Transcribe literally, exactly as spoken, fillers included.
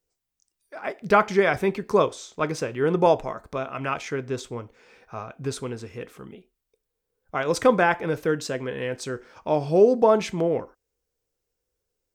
I, Doctor J, I think you're close. Like I said, you're in the ballpark, but I'm not sure this one, uh, this one is a hit for me. All right, let's come back in the third segment and answer a whole bunch more.